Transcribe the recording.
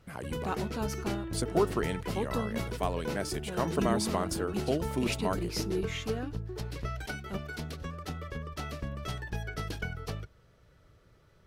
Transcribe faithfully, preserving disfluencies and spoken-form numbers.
How you buy. Support for N P R and the following message come from our sponsor, Whole Foods Market.